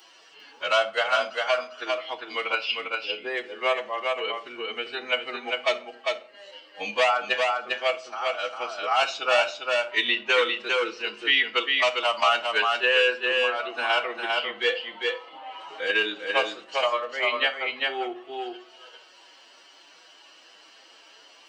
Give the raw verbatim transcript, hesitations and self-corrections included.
رابعا الحكم الرسمي لديه في الغرب ما زلنا في المقدم ومن بعد بعد فصل عشرة اللي الدولة تلزم فيه بالقتل مع الفساد ومع التهرب الكباء. الفصل تسعة وأربعين يحكم